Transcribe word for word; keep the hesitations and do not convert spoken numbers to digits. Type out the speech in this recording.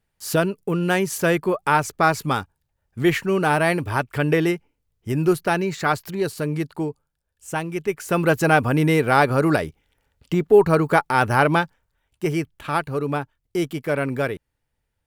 सन् उन्नाइस सयको आसपासमा विष्णु नारायण भातखन्डेले हिन्दुस्तानी शास्त्रीय सङ्गीतको साङ्गीतिक संरचना भनिने रागहरूलाई टिपोटहरूका आधारमा केही थाटहरूमा एकीकरण गरे।